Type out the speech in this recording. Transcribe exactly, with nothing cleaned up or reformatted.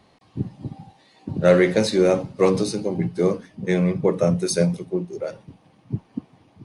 La rica ciudad pronto se convirtió en un importante centro cultural.